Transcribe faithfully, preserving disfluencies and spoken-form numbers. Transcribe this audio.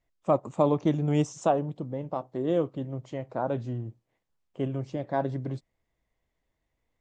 Falou que ele não ia se sair muito bem no papel, que ele não tinha cara de, que ele não tinha cara de Bruce.